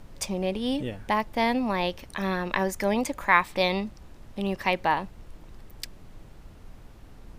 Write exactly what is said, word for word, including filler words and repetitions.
opportunity yeah. back then. Like, um, I was going to Crafton in Yucaipa.